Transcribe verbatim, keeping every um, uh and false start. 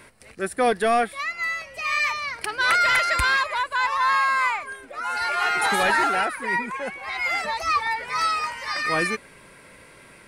Let's go, Josh. Come on, Josh. Come on, Joshua. One by one. Why is he laughing? Why is it?